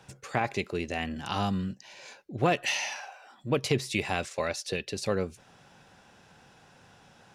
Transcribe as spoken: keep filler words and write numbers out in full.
Practically then, um, what what tips do you have for us to to sort of